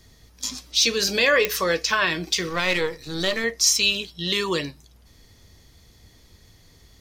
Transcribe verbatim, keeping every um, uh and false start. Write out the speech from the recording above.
She was married for a time to writer Leonard C. Lewin.